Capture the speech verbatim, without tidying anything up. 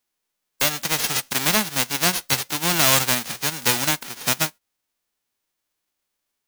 Entre sus primeras medidas estuvo la organización de una cruzada